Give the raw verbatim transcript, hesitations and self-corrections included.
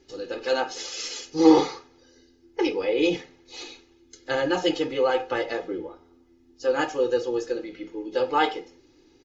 So they've done kind of... Anyway, uh, nothing can be liked by everyone. So naturally there's always going to be people who don't like it.